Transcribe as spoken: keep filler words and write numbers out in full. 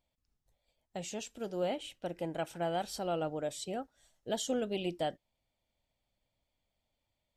Això es produeix perquè en refredar-se l'elaboració, la solubilitat